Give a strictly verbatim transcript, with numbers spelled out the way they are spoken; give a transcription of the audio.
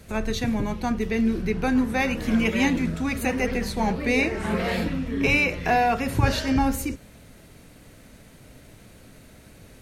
Hachem, on entend des, ben, des bonnes nouvelles et qu'il n'y ait rien du tout et que sa tête elle soit en paix. Et euh, Refoua Shlema aussi